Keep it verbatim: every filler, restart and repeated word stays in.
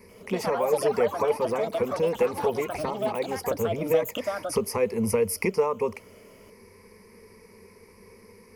Möglicherweise der Käufer sein könnte, denn V W plant ein eigenes Batteriewerk zurzeit in Salzgitter. Dort